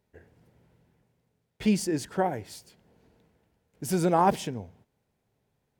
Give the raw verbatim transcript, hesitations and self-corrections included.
Peace is Christ. This isn't optional.